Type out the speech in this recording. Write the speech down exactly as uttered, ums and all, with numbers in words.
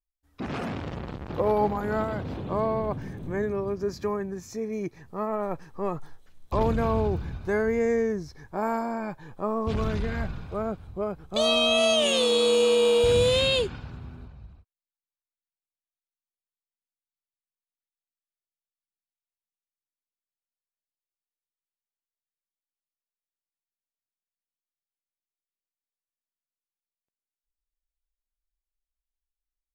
Oh my god! Oh, Mandalore just joined the city! Ah, oh, oh no! There he is! Ah! Oh my god! Ah, ah, oh.